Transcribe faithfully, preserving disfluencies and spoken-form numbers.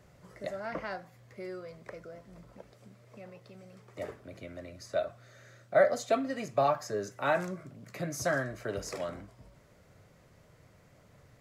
Because yeah. I have Pooh and Piglet and yeah, Mickey and Minnie. Yeah, Mickey and Minnie. So, all right, let's jump into these boxes. I'm concerned for this one.